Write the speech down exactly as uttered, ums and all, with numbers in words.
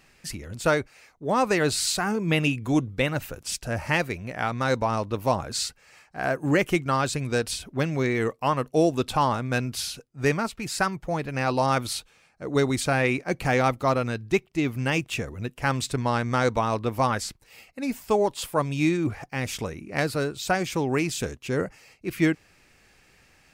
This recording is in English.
here. And so while there are so many good benefits to having our mobile device, uh, recognising that when we're on it all the time, and there must be some point in our lives where we say, okay, I've got an addictive nature when it comes to my mobile device. Any thoughts from you, Ashley, as a social researcher, if you're